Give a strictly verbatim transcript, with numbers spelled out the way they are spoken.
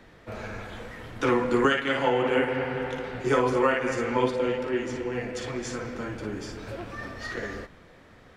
The, the record holder. He holds the records in most thirty-threes. He ran twenty-seven thirty-threes. It's crazy.